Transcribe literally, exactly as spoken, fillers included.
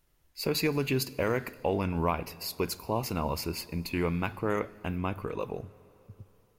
Sociologist Eric Olin Wright splits class analysis into a macro and micro level.